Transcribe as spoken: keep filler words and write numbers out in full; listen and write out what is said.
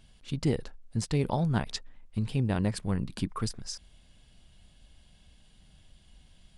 She did, and stayed all night, and came down next morning to keep Christmas.